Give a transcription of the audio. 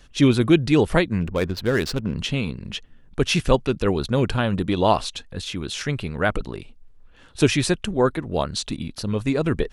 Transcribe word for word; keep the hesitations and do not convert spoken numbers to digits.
She was a good deal frightened by this very sudden change, but she felt that there was no time to be lost, as she was shrinking rapidly. So she set to work at once to eat some of the other bits.